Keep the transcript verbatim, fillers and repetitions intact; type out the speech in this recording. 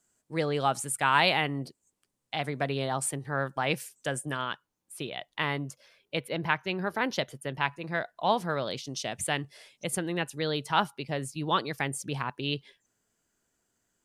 really loves this guy and everybody else in her life does not see it. And it's impacting her friendships. It's impacting her, all of her relationships. And it's something that's really tough because you want your friends to be happy,